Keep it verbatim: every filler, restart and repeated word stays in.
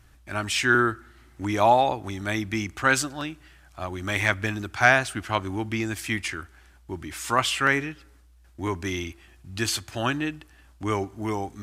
And I'm sure we all, we may be presently, uh, we may have been in the past, we probably will be in the future. We'll be frustrated, we'll be disappointed, we'll, we'll